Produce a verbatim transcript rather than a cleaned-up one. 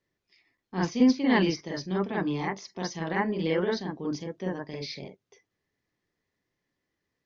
Els cinc finalistes no premiats percebran mil euros en concepte de caixet.